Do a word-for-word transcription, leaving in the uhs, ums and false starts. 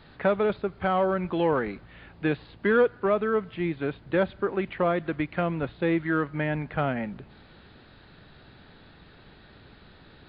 covetous of power and glory. This spirit brother of Jesus desperately tried to become the Savior of mankind.